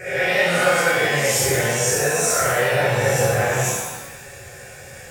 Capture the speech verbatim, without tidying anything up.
experiences, right?